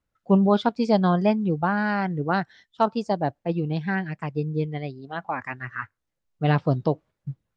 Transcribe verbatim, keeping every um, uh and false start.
คุณโบ๊ทชอบที่จะนอนเล่นอยู่บ้านหรือว่าชอบที่จะแบบไปอยู่ในห้างอากาศเย็นๆอะไรอย่างนี้มากกว่ากันนะคะเวลาฝนตก